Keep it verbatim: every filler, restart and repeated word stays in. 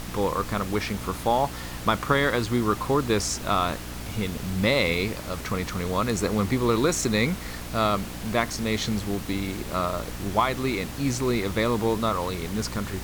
People are kind of wishing for fall. My prayer as we record this uh, in May of twenty twenty-one is that when people are listening, um, vaccinations will be uh, widely and easily available, not only in this country